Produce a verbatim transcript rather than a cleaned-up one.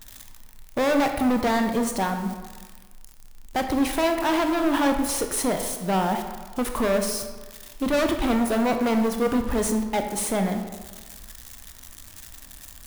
All that can be done is done. But to be frank, I have little hope of success, though, of course, it all depends on what members will be present at the Senate.